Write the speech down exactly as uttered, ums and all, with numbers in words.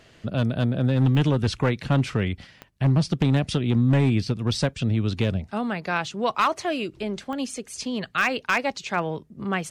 and, and, and in the middle of this great country, and must have been absolutely amazed at the reception he was getting. Oh, my gosh. Well, I'll tell you, in twenty sixteen, I, I got to travel myself.